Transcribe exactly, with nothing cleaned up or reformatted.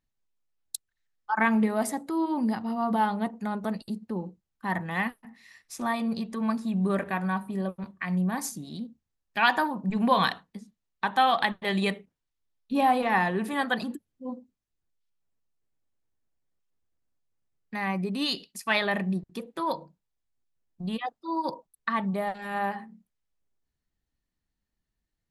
Orang dewasa tuh nggak apa-apa banget nonton itu. Karena selain itu menghibur karena film animasi, kakak tahu Jumbo nggak? Atau ada lihat? Iya, ya, Lutfi nonton itu. Nah, jadi spoiler dikit tuh, dia tuh ada